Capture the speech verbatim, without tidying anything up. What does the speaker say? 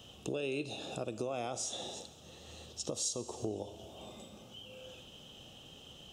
blade out of glass. Stuff's so cool.